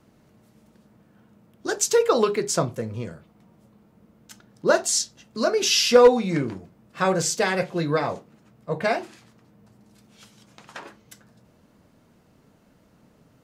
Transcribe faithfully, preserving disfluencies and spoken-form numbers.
Let's take a look at something here. Let's, let me show you how to statically route, okay?